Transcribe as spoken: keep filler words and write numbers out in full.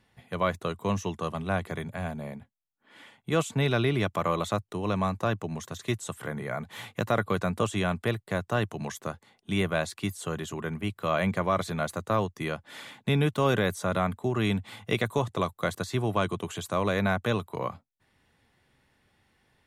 ja vaihtoi konsultoivan lääkärin ääneen. Jos niillä liljaparoilla sattuu olemaan taipumusta skitsofreniaan, ja tarkoitan tosiaan pelkkää taipumusta, lievää skitsoidisuuden vikaa enkä varsinaista tautia, niin nyt oireet saadaan kuriin, eikä kohtalokkaista sivuvaikutuksesta ole enää pelkoa.